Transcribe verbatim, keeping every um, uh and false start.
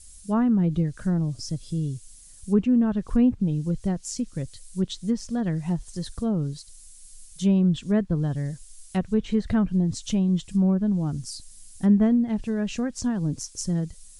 "Why, my dear Colonel," said he, "would you not acquaint me with that secret which this letter hath disclosed?" James read the letter, at which his countenance changed more than once, and then, after a short silence, said,